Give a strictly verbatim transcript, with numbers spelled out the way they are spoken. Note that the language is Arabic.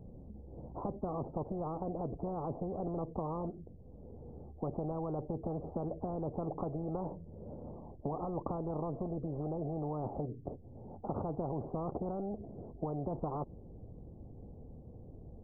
حتى أستطيع أن أبتاع شيئا من الطعام. وتناول بيترس الآلة القديمة وألقى للرجل بجنيه واحد، أخذه شاكرا واندفع.